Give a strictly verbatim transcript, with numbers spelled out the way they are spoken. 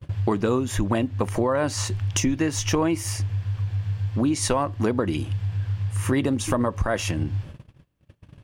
or those who went before us to this choice, we sought liberty, freedoms from oppression,